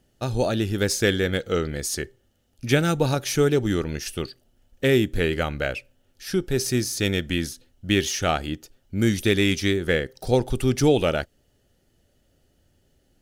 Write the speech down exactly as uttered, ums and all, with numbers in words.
sallallahu aleyhi ve selleme övmesi. Cenab-ı Hak şöyle buyurmuştur: Ey Peygamber! Şüphesiz seni biz bir şahit, müjdeleyici ve korkutucu olarak